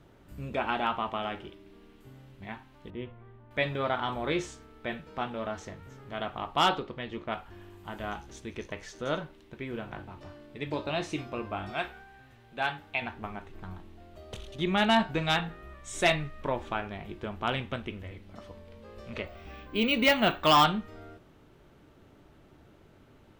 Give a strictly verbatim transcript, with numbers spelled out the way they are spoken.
nggak ada apa-apa lagi. Ya, jadi Pandora Amoris, Pandora Sense. Nggak ada apa-apa, tutupnya juga ada sedikit tekstur, tapi udah nggak apa-apa. Jadi botolnya simple banget dan enak banget di tangan. Gimana dengan scent profile-nya? Itu yang paling penting dari parfum. Oke, ini dia nge-clone